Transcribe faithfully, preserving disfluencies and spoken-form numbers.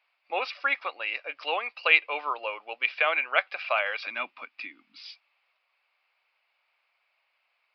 Most frequently, a glowing plate overload will be found in rectifiers and output tubes.